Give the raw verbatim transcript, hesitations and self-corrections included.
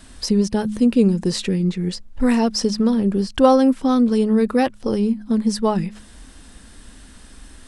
He was not thinking of the strangers. Perhaps his mind was dwelling fondly and regretfully on his wife.